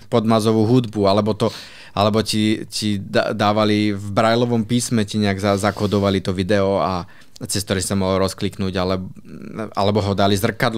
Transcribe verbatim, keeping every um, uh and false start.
podmazovú hudbu, alebo to alebo ti, ti dávali v brajlovom písme, ti nejak zakodovali to video a cez ktoré sa mohol rozkliknúť, ale, alebo ho dali zrkadlo